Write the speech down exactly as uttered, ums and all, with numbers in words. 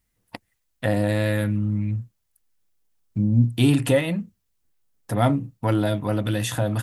آم، ايه الكائن؟ تمام ولا ولا بلاش، خلينا